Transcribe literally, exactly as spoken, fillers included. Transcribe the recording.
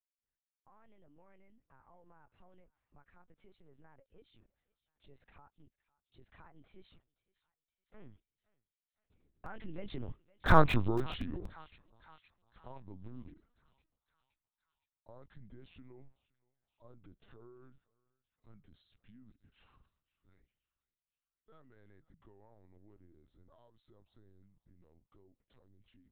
On in the morning, I owe my opponent. My competition is not an issue. Just cotton, just cotton tissue. Mm. Unconventional. Controversial. Convoluted. Unconditional. Undeterred. Undisputed. Hey. That man ain't the GOAT. I don't know what it is. And obviously I'm saying, you know, GOAT, tongue in cheek.